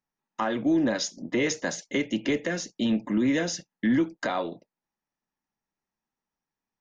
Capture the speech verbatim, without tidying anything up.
Algunas de estas etiquetas incluidas "Look Cow!